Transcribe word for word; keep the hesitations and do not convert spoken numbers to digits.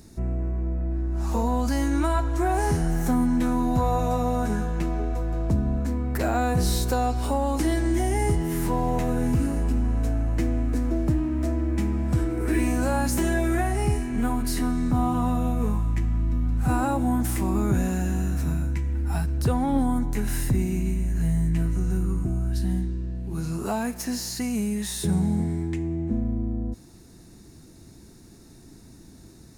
Holding my breath underwater, gotta stop holding it for you. Realize there ain't no tomorrow. I want forever, I don't want the feeling of losing. Would like to see you soon.